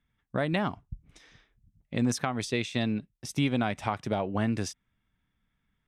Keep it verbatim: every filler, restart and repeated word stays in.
right now. In this conversation, Steve and I talked about when to